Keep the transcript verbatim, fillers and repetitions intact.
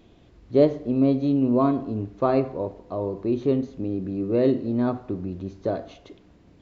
just imagine one in five of our patients may be well enough to be discharged